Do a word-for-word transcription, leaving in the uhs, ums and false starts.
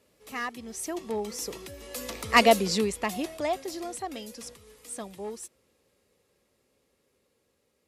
Cabe no seu bolso. A Gabiju está repleta de lançamentos. São bolsas